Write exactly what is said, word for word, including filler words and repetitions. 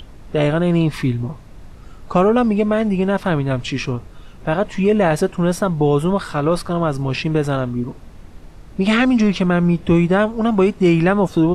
دقیقاً این این فیلم‌ها. کارول هم میگه من دیگه نفهمیدم چی شد، فقط توی یه لحظه تونستم بازومو خلاص کنم از ماشین بزنم بیرون. میگه همینجوری که من میدویدم اونم با یه دیلم افتاده